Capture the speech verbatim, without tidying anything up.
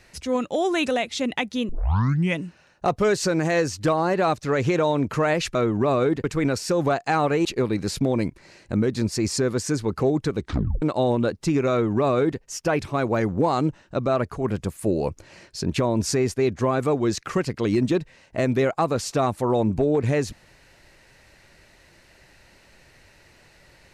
withdrawn all legal action against Union. A person has died after a head-on crash Bow Road between a silver Audi early this morning. Emergency services were called to the on Tiro Road, State Highway one, about a quarter to four. St John says their driver was critically injured and their other staff are on board has